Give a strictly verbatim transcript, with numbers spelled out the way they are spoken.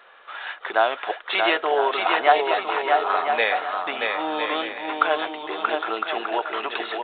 그 다음에 복지제도를 많이 알고 많이 알고 네. 근데 네. 이분은 네. 북한에 갔기 때문에 그런 정보가 부족했어요.